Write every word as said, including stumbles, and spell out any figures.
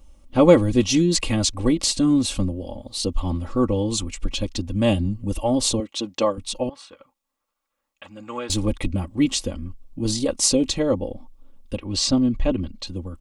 However, the Jews cast great stones from the walls upon the hurdles which protected the men, with all sorts of darts also. And the noise of what could not reach them was yet so terrible that it was some impediment to the work